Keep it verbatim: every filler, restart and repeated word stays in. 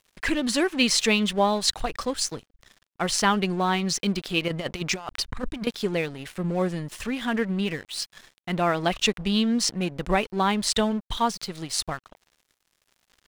could observe these strange walls quite closely. Our sounding lines indicated that they dropped perpendicularly for more than three hundred meters, and our electric beams made the bright limestone positively sparkle.